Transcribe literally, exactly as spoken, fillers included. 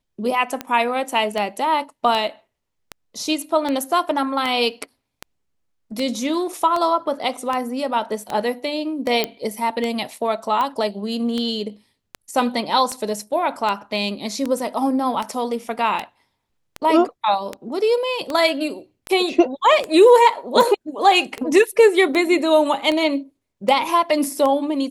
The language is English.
we had to prioritize that deck, but she's pulling the stuff and I'm like, did you follow up with X Y Z about this other thing that is happening at four o'clock? Like, we need something else for this four o'clock thing. And she was like, oh no, I totally forgot. Like, well, girl, what do you mean? Like, you can you, what you have like just because you're busy doing what? And then that happened so many